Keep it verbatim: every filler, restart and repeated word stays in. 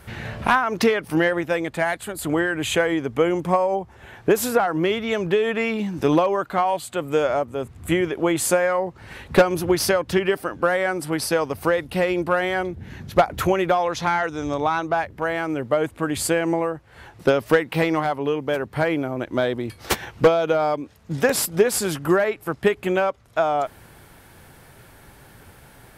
Hi, I'm Ted from Everything Attachments, and we're here to show you the boom pole. This is our medium duty, the lower cost of the of the few that we sell. Comes, we sell two different brands. We sell the Fred Kane brand. It's about twenty dollars higher than the Lineback brand. They're both pretty similar. The Fred Kane will have a little better paint on it maybe. But um, this, this is great for picking up uh,